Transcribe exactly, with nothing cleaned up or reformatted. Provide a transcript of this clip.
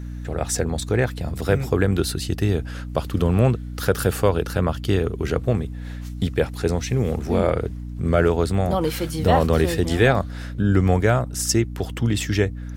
Sur le harcèlement scolaire, qui est un vrai mmh. problème de société partout dans le monde, très très fort et très marqué au Japon, mais hyper présent chez nous. On le voit mmh. malheureusement dans les faits divers. Dans, dans les faits divers. Le manga, c'est pour tous les sujets.